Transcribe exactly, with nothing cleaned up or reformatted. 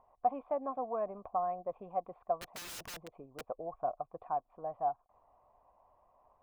but he said not a word implying that he had discovered her identity with the author of the typed letter.